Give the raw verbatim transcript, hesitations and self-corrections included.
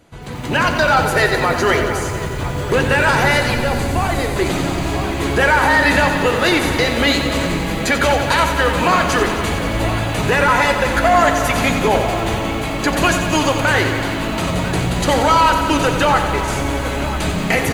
Not that I was had in my dreams, but that I had enough fight in me, that I had enough belief in me to go after my dream, that I had the courage to keep going, to push through the pain, to rise through the darkness, and to